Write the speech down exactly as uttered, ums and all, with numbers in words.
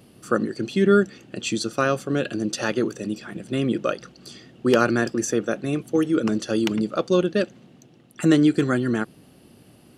from your computer and choose a file from it and then tag it with any kind of name you'd like. We automatically save that name for you and then tell you when you've uploaded it, and then you can run your map